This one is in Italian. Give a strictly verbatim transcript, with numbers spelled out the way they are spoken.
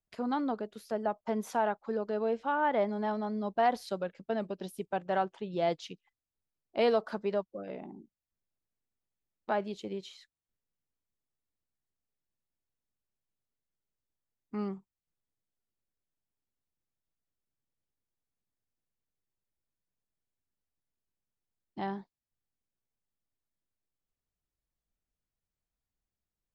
che un anno che tu stai là a pensare a quello che vuoi fare non è un anno perso perché poi ne potresti perdere altri dieci. E io l'ho capito poi. Vai, dici, dici. Mm. Eh.